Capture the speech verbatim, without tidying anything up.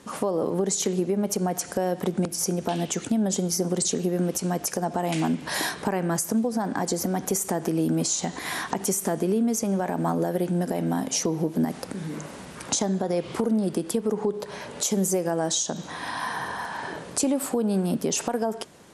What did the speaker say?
Хвал вырысчылгебе математика предметисіне пана чухне, мен женезен вырысчылгебе математикана парайман. Параймастым болзан, ажызым аттестат илеймеші. Аттестат илеймезен варамалла вренме гайма шулгубнат. Шанбадай пурнейде тебрухут чынзе галашын. Телефонине де, шпаргалки